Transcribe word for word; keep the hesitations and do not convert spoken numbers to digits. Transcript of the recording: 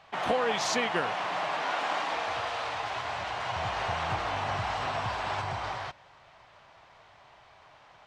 Corey Seager.